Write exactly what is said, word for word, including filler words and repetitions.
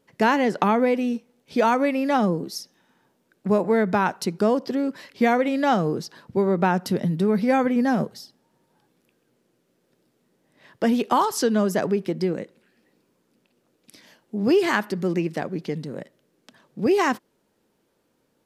God has already, he already knows what we're about to go through. He already knows what we're about to endure. He already knows. But he also knows that we could do it. We have to believe that we can do it. We have